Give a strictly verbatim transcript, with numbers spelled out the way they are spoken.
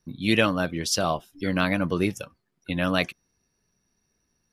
you don't love yourself, you're not going to believe them. You know, like